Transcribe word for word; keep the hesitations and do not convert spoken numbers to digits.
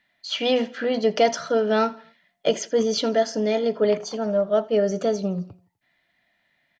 Suivent plus de quatre-vingts expositions personnelles et collectives en Europe et aux États-Unis.